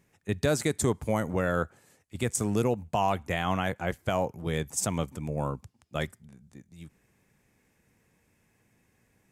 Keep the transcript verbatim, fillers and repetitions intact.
it does get to a point where it gets a little bogged down. I, I felt with some of the more like you